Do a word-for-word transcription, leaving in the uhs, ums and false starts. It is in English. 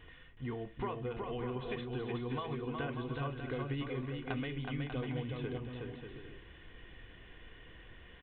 your brother or your sister or your mum or your dad has decided to go vegan, and maybe you don't want to.